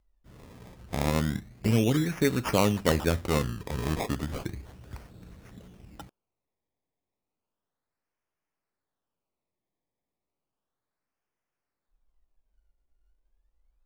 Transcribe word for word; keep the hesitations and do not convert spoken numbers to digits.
Um, you know, what are your favorite songs by Decca on, on O C D C?